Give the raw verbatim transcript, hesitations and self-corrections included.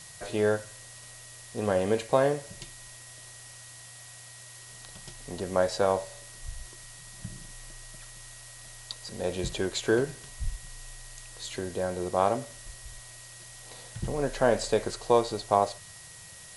here in my image plane and give myself some edges to extrude. Extrude down to the bottom. I want to try and stick as close as possible